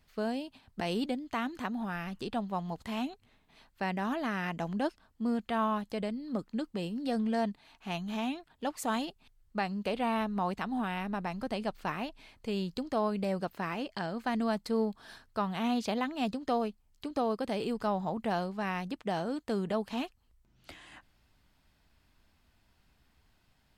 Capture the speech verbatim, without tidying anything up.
với bảy đến tám thảm họa chỉ trong vòng một tháng. Và đó là động đất, mưa tro cho đến mực nước biển dâng lên, hạn hán, lốc xoáy. Bạn kể ra mọi thảm họa mà bạn có thể gặp phải thì chúng tôi đều gặp phải ở Vanuatu. Còn ai sẽ lắng nghe chúng tôi? Chúng tôi có thể yêu cầu hỗ trợ và giúp đỡ từ đâu khác?